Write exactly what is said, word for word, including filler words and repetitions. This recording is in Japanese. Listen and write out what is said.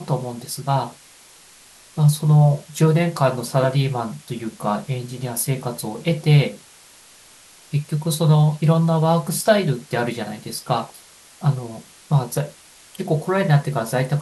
と思うんですが、まあ、そのじゅうねんかんのサラリーマンというかエンジニア生活を得て、結局そのいろんなワークスタイルってあるじゃないですか。あの、まあ、ざ結構コロナになってから在宅